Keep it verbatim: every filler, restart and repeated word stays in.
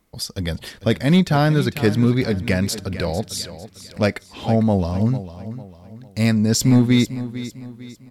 against. Like anytime there's a kids movie against adults, like Home Alone, and this movie,